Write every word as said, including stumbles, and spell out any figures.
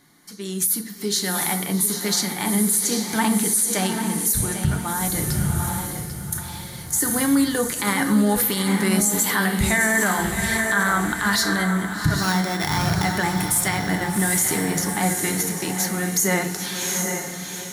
To be superficial and insufficient, and instead blanket statements were provided. So when we look at morphine versus haloperidol, um, Artelin provided a, a blanket statement of no serious or adverse effects were observed.